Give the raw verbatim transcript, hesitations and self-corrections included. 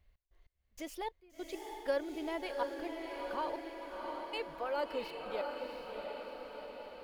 जिसलै उची गर्म दिनै दे आखर च बरखा होई, में बड़ा खुश होई गेआ।